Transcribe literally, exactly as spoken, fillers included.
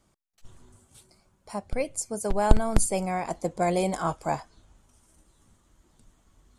Papritz was a well-known singer at the Berlin Opera.